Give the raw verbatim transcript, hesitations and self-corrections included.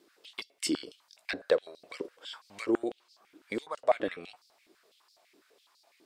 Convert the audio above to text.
itti adda ba'uu baruu baruu yoo barbaadan immoo